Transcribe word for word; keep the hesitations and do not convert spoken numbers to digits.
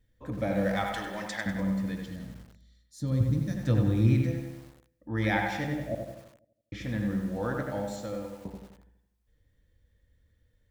better after one time going to the gym. So I think that delayed reaction and reward also